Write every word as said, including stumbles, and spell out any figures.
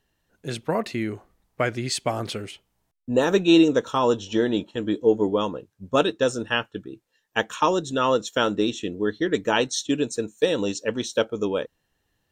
is brought to you by these sponsors. Navigating the college journey can be overwhelming, but it doesn't have to be. At College Knowledge Foundation, we're here to guide students and families every step of the way.